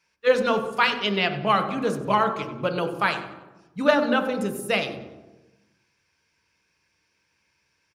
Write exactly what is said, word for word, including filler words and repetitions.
There's no fight in that bark. You just barking, but no fight. You have nothing to say.